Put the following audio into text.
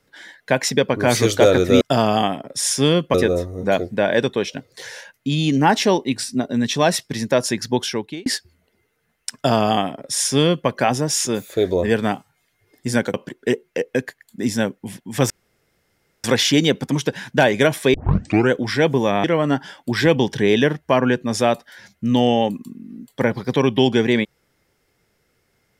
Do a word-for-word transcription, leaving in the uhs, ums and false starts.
как себя покажут, ждали, как ответить. Да. А, с пакет, да, да, да, да, это точно. И начал, началась презентация Xbox Showcase а, с показа с, Fable. наверное, не знаю, как, э, э, э, не знаю, возвращение, потому что, да, игра Fable, которая уже была анонсирована, уже был трейлер пару лет назад, но про, про которую долгое время